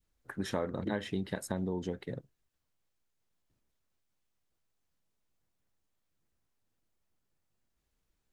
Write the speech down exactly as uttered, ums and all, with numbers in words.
dışarıdan. Her şeyin ke- sende olacak yani.